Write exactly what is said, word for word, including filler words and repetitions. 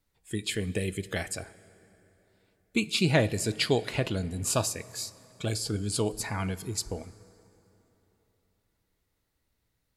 featuring David Guetta. Beachy Head is a chalk headland in Sussex, close to the resort town of Eastbourne.